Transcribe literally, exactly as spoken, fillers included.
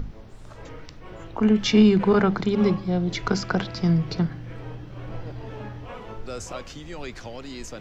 включи егора крида девочка с картинки